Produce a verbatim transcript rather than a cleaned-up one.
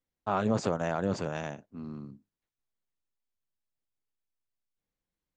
あ、ありますよね。ありますよね。うん。